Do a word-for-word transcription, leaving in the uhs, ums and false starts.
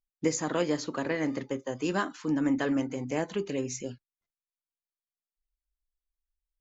Desarrolla su carrera interpretativa fundamentalmente en teatro y televisión.